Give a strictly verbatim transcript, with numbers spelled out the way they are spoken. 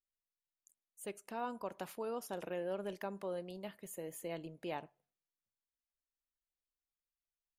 Se excavan cortafuegos alrededor del campo de minas que se desea limpiar.